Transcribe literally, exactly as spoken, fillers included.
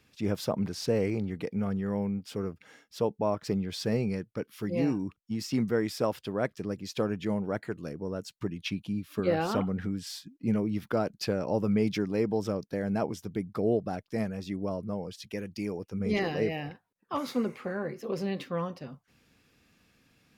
you have something to say and you're getting on your own sort of soapbox and you're saying it. But for yeah. you, you seem very self-directed, like you started your own record label. That's pretty cheeky for yeah. someone who's, you know, you've got uh, all the major labels out there. And that was the big goal back then, as you well know, is to get a deal with the major yeah, label. Yeah. I was from the prairies. I wasn't in Toronto.